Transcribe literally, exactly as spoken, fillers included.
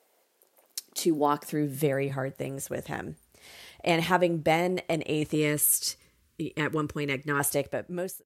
to walk through very hard things with him. And having been an atheist, at one point agnostic, but most